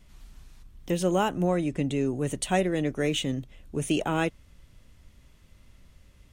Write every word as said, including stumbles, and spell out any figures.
There's a lot more you can do with a tighter integration with the eye